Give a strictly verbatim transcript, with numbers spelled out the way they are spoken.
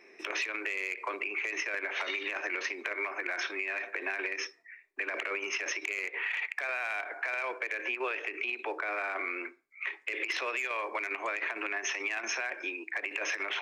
situación de contingencia de las familias de los internos de las unidades penales de la provincia. Así que cada, cada operativo de este tipo, cada um, episodio, bueno, nos va dejando una enseñanza, y Cáritas en los